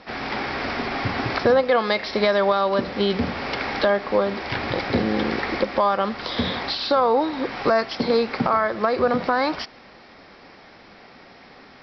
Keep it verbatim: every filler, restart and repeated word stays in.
So I think it'll mix together well with the dark wood in the bottom. So let's take our light wooden planks